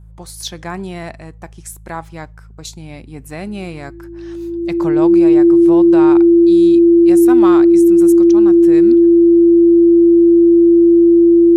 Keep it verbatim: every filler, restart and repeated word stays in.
postrzeganie takich spraw jak właśnie jedzenie, jak ekologia, jak woda. I ja sama jestem zaskoczona tym,